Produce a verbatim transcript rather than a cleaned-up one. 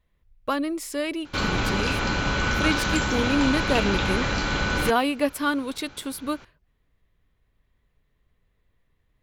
پنٕنۍ سٲری کھٮ۪نہٕ چیز فرٛج کہ کوٗلنگ نہٕ کرنہٕ کنۍ ضایع گژھان وٕچھتھ چھس بہ